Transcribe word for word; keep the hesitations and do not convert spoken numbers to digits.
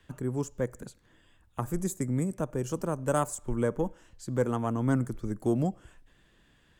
ακριβούς παίκτες. Αυτή τη στιγμή τα περισσότερα drafts που βλέπω, συμπεριλαμβανομένου και του δικού μου,